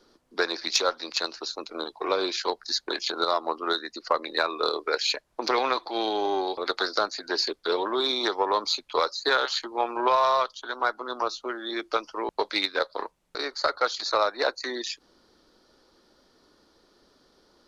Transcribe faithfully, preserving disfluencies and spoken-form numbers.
beneficiari din Centrul Sfântul Nicolae și optsprezece de la modul editiv familial Verșe. Împreună cu reprezentanții D S P-ului evaluăm situația și vom lua cele mai bune măsuri pentru copiii de acolo. Exact ca și salariații și